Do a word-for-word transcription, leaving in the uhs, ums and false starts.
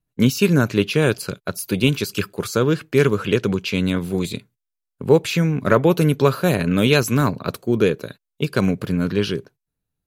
не сильно отличаются от студенческих курсовых первых лет обучения в вузе. В общем, работа неплохая, но я знал, откуда это и кому принадлежит.